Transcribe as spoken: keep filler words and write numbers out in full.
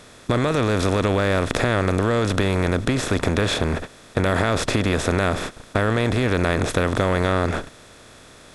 My mother lives a little way out of town, and the roads being in a beastly condition, and our house tedious enough, I remained here tonight instead of going on.